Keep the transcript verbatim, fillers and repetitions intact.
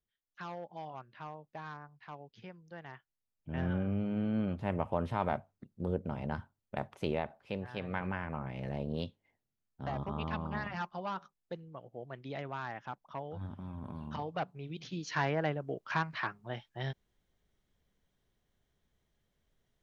เทาอ่อนเทากลางเทาเข้มด้วยนะอืเออมใช่บางคนชอบแบบมืดหน่อยเนาะแบบสีแบบเข้มใช่เข้มมากๆหน่อยอะไรอย่างนี้อ๋อแต่พวกนี้ทำง่ายครับเพราะว่าเป็นแบบโอ้โหเหมือน ดี ไอ วาย อะครับเขาอ๋ออ๋ออ๋อเขาแบบมีวิธีใช้อะไรระบุข้างถังเลยนะ